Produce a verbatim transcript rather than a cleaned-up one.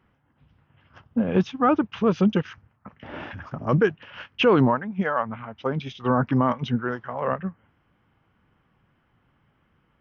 It's a rather pleasant, if a bit chilly morning here on the high plains east of the Rocky Mountains in Greeley, Colorado.